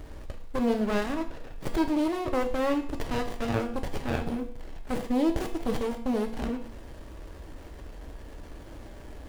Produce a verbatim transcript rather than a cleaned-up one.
Meanwhile, stood leaning over the top rail of the cabin, his knee to the vision beneath him.